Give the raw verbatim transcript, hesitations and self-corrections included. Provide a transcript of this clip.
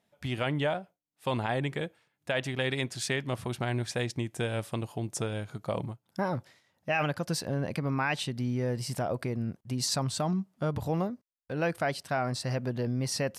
Piranha van Heineken. Een tijdje geleden interesseert, maar volgens mij nog steeds niet uh, van de grond uh, gekomen. Ah, ja, maar ik had dus een, ik heb een maatje die, uh, die zit daar ook in. Die is Samsam uh, begonnen. Een leuk feitje trouwens. Ze hebben de Misset